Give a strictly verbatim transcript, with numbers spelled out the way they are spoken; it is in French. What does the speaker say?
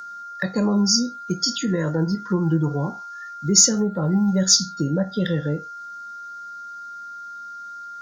Akamanzi est titulaire d'un diplôme de droit décerné par l'université Makerere.